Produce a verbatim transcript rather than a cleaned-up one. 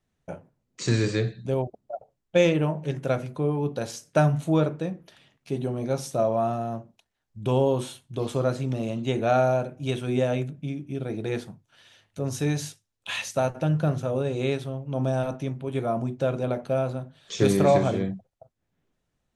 Sí, sí, sí. de Bogotá, pero el tráfico de Bogotá es tan fuerte que yo me gastaba dos, dos horas y media en llegar y eso ya ir y, y regreso. Entonces, ah, estaba tan cansado de eso, no me daba tiempo, llegaba muy tarde a la casa, entonces Sí, sí, trabajar en, sí.